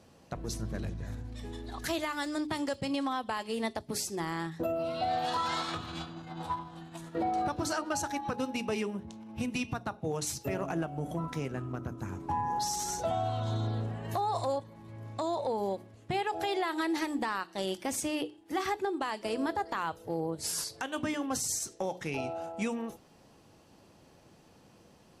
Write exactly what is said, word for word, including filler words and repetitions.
tapos na talaga. Kailangan mong tanggapin yung mga bagay na tapos na. Tapos ang masakit pa doon, di ba, yung hindi pa tapos, pero alam mo kung kailan matatapos. Oo, oo. Pero kailangan handa kay kasi lahat ng bagay matatapos. Ano ba yung mas okay? Yung